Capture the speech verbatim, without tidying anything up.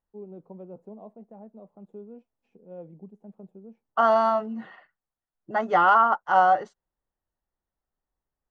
du eine Konversation aufrechterhalten auf Französisch? Äh, wie gut ist dein Französisch? Ähm, naja, äh, es